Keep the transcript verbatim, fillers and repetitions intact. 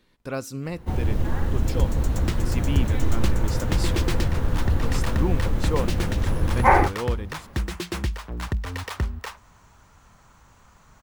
trasmettere tutto ciò che si vive durante questa missione, questa lunga missione, ventidue ore di